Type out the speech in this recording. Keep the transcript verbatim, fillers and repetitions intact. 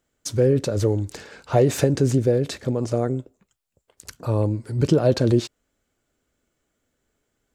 Welt, also High-Fantasy-Welt, kann man sagen. Ähm, mittelalterlich.